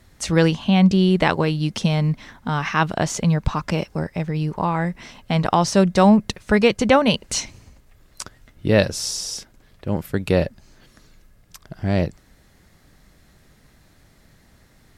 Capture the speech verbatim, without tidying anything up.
It's really handy. That way you can uh, have us in your pocket wherever you are. And also don't forget to donate. Yes, don't forget. All right.